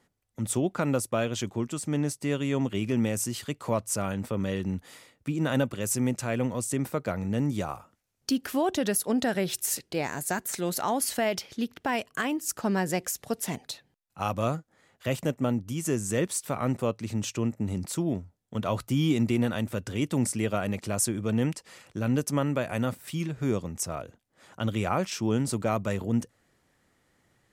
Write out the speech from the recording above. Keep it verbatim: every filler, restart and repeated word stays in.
Und so kann das bayerische Kultusministerium regelmäßig Rekordzahlen vermelden, wie in einer Pressemitteilung aus dem vergangenen Jahr. Die Quote des Unterrichts, der ersatzlos ausfällt, liegt bei eins Komma sechs Prozent. Aber rechnet man diese selbstverantwortlichen Stunden hinzu und auch die, in denen ein Vertretungslehrer eine Klasse übernimmt, landet man bei einer viel höheren Zahl. An Realschulen sogar bei rund